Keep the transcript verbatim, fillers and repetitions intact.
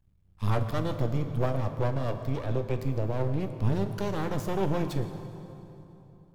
હાડકાના તબીબ દ્વારા આપવામાં આવતી એલોપેથી દવાઓની ભયંકર આડઅસરો હોય છે.